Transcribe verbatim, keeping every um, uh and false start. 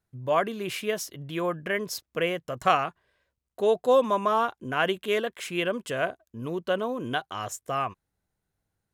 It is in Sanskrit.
बाडिलिशियस् डीयोडरण्ट् स्प्रे तथा कोकोममा नारिकेलक्षीरम् च नूतनौ न आस्ताम्।